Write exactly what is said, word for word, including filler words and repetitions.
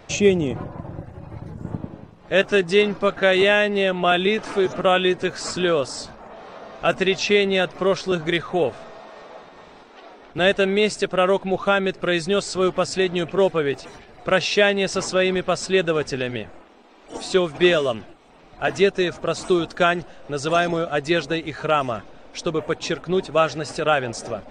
Это день покаяния, молитвы и пролитых слез, отречения от прошлых грехов. На этом месте пророк Мухаммед произнес свою последнюю проповедь, прощание со своими последователями. Все в белом, одетые в простую ткань, называемую одеждой ихрама, чтобы подчеркнуть важность равенства.